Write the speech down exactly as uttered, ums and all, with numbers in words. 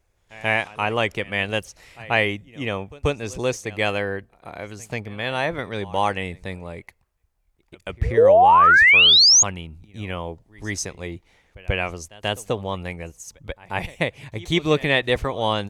I, I like it, man. That's I, you know, putting this list together, I was thinking, man, I haven't really bought anything like apparel-wise for hunting, you know, recently. But I was that's the one thing that's I I keep looking at different ones.